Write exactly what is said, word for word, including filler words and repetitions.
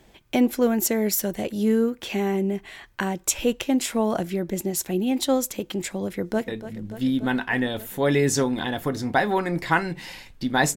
influencers so that you can uh, take control of your business financials, take control of your book. Wie man eine Vorlesung, einer Vorlesung beiwohnen kann. Die meisten